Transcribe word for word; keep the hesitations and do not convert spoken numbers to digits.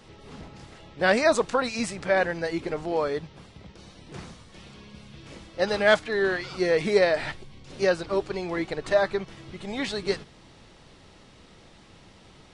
Now, he has a pretty easy pattern that you can avoid. And then after yeah, he, uh, he has an opening where you can attack him, you can usually get